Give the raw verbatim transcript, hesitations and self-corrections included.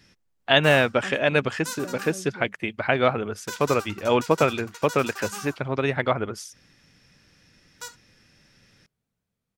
انا بخ... انا بخس بخس في حاجتين، بحاجه واحده بس الفتره دي، او الفتره اللي الفتره اللي خسستني الفتره دي حاجه واحده بس.